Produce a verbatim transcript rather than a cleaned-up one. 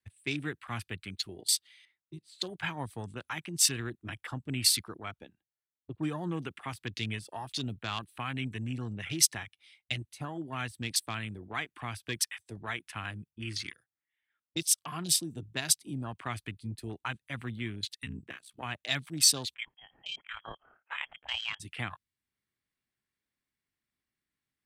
my favorite prospecting tools. It's so powerful that I consider it my company's secret weapon. Look, we all know that prospecting is often about finding the needle in the haystack, and TellWise makes finding the right prospects at the right time easier. It's honestly the best email prospecting tool I've ever used, and that's why every salesperson needs to find the account.